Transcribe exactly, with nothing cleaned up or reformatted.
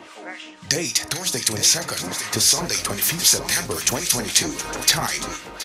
Date, Thursday twenty-second to Sunday twenty-fifth September twenty twenty-two. Time,